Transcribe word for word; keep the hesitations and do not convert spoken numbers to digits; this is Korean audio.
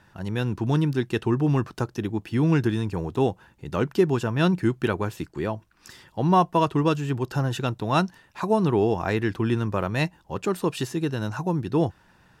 아니면 부모님들께 돌봄을 부탁드리고 비용을 드리는 경우도 넓게 보자면 교육비라고 할 수 있고요. 엄마 아빠가 돌봐주지 못하는 시간 동안 학원으로 아이를 돌리는 바람에 어쩔 수 없이 쓰게 되는 학원비도